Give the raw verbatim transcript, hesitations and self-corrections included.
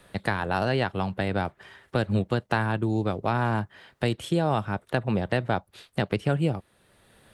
บรรยากาศ แล้วก็อยากลองไปแบบเปิดหูเปิดตาดูแบบว่าไปเที่ยวอะครับ แต่ผมอยากได้แบบ อยากไปเที่ยวที่แบบ